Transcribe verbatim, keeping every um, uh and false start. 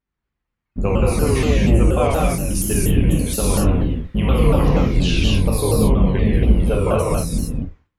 Должение безопасности стремится в самом невозможном лишь способном хранить безопасность.